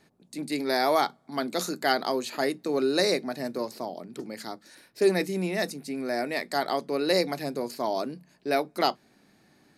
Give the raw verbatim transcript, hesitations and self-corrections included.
จริงๆแล้วอ่ะมันก็คือการเอาใช้ตัวเลขมาแทนตัวอักษรถูกไหมครับซึ่งในที่นี้เนี่ยจริงๆแล้วเนี่ยการเอาตัวเลขมาแทนตัวอักษรแล้วกลับ